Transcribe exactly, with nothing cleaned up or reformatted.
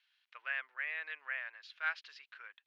The lamb ran and ran as fast as he could,